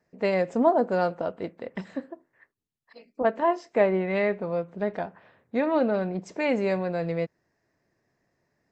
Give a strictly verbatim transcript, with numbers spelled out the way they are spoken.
で、つまんなくなったって言って。まあ確かにね、と思って、なんか、読むのに、いちページ読むのにめっ